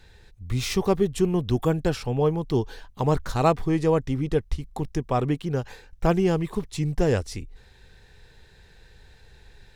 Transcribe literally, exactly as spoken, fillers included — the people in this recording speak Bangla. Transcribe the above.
বিশ্বকাপের জন্য দোকানটা সময়মতো আমার খারাপ হয়ে যাওয়া টিভিটা ঠিক করতে পারবে কিনা তা নিয়ে আমি খুব চিন্তায় আছি।